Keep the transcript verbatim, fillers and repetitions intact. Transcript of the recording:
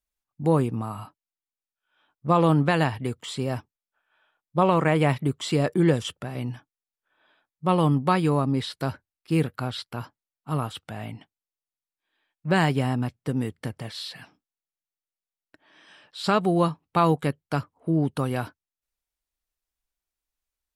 voimaa. Valon välähdyksiä, valoräjähdyksiä ylöspäin, valon vajoamista kirkasta alaspäin. Vääjäämättömyyttä tässä. Savua, pauketta, huutoja.